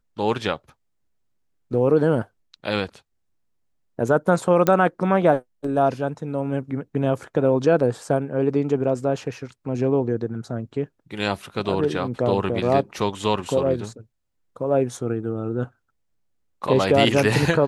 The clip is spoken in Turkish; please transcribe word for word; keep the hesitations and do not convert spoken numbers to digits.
Doğru cevap. Doğru değil mi? Evet. Ya zaten sonradan aklıma geldi Arjantin'de olmayıp Gü- Güney Afrika'da olacağı da sen öyle deyince biraz daha şaşırtmacalı oluyor dedim sanki. Güney Afrika doğru Hadi dedim cevap. Doğru kanka bildin. rahat, Çok zor bir kolay bir soruydu. soru. Kolay bir soruydu bu arada. Kolay Keşke değildi. Arjantin'i